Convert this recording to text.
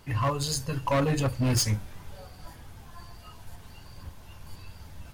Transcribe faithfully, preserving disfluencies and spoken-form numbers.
It houses the College of Nursing.